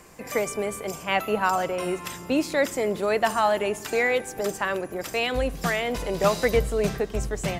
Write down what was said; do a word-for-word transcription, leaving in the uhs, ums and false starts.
Christmas and happy holidays. Be sure to enjoy the holiday spirit, spend time with your family, friends, and don't forget to leave cookies for Santa.